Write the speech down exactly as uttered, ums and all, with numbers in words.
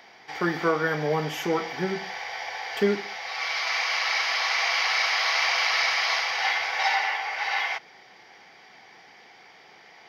pre-programmed one short hoot, toot.